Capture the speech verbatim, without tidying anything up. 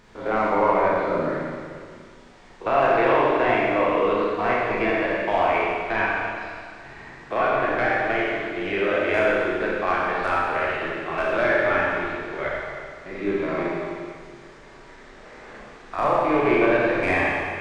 Down below that submarine. Well, the old saying goes, life begins at forty, counts. Well, congratulations to you and the others who took part in this operation on a very fine piece of work. Thank you, Tommy. I hope you'll be with us again.